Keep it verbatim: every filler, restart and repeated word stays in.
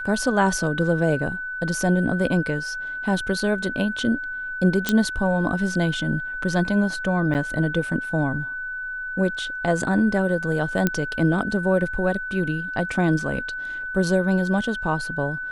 Garcilaso de la Vega, a descendant of the Incas, has preserved an ancient indigenous poem of his nation presenting the storm myth in a different form, which, as undoubtedly authentic and not devoid of poetic beauty, I translate, preserving as much as possible